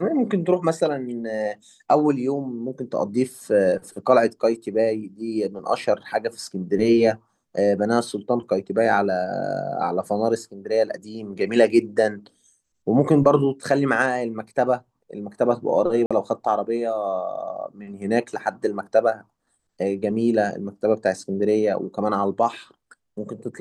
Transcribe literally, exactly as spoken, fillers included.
ممكن تروح مثلا آه، اول يوم ممكن تقضيه في في قلعه قايتباي، دي من اشهر حاجه في اسكندريه. آه، بناها السلطان قايتباي على على فنار اسكندريه القديم، جميله جدا. وممكن برضو تخلي معاه المكتبه. المكتبه تبقى قريبه لو خدت عربيه من هناك لحد المكتبه. آه، جميله المكتبه بتاع اسكندريه، وكمان على البحر. ممكن